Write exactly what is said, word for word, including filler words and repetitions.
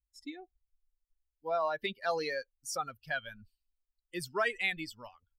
to you? Well, I think Elliot, son of Kevin, is right and he's wrong.